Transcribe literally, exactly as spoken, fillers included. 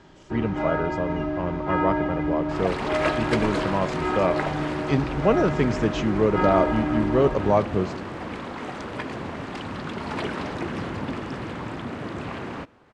freedom fighters on, on our Rocket Runner blog, so he's been doing some awesome stuff. And one of the things that you wrote about, you, you wrote a blog post